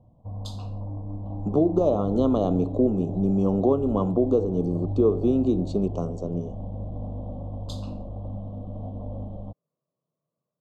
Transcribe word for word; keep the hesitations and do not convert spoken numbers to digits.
Mbuga ya wanyama ya Mikumi ni miongoni mwa mbuga zenye vivutio vingi nchini Tanzania.